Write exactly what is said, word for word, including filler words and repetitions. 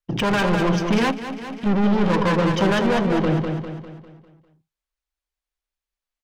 Pertsonari guztiak ibilbideko bertsolariak dira.